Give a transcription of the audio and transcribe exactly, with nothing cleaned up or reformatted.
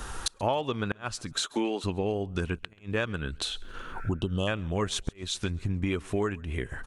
All the monastic schools of old that attained eminence would demand more space than can be afforded here.